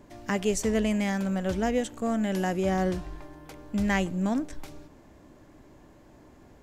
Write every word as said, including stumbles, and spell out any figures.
Aquí estoy delineándome los labios con el labial Night Month.